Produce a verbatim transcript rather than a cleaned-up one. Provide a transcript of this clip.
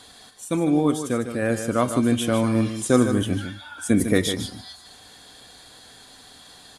Some awards telecasts had also been shown in television syndication.